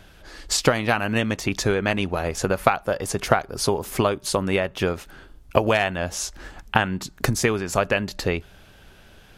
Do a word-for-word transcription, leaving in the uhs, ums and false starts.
strange anonymity to him anyway. So the fact that it's a track that sort of floats on the edge of awareness and conceals its identity